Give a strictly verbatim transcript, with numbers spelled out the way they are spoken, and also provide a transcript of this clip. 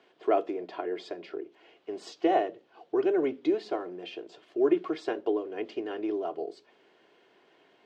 throughout the entire century. Instead, we're going to reduce our emissions forty percent below nineteen ninety levels